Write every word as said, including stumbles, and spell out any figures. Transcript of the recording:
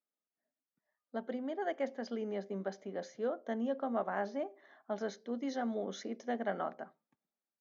La primera d'aquestes línies d'investigació tenia com a base els estudis amb oòcits de granota.